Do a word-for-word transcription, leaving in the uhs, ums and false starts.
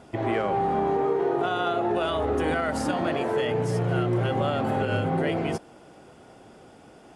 P P O? Uh, well, there are so many things. Um, I love the great music.